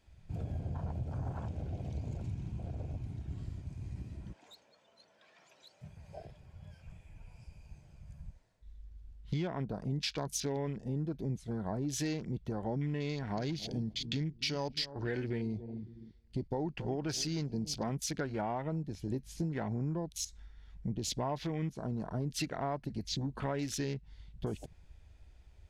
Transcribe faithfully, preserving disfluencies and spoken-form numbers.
Hier an der Endstation endet unsere Reise mit der Romney Height and Dymchurch Railway. Gebaut wurde sie in den zwanziger Jahren des letzten Jahrhunderts und es war für uns eine einzigartige Zugreise durch